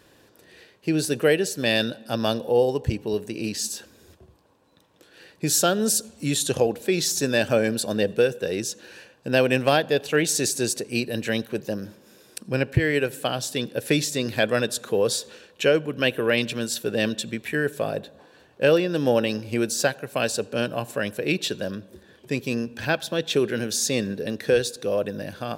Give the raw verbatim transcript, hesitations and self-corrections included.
He was the greatest man among all the people of the East. His sons used to hold feasts in their homes on their birthdays, and they would invite their three sisters to eat and drink with them. When a period of fasting, a feasting had run its course, Job would make arrangements for them to be purified. Early in the morning, he would sacrifice a burnt offering for each of them, thinking, perhaps my children have sinned and cursed God in their heart.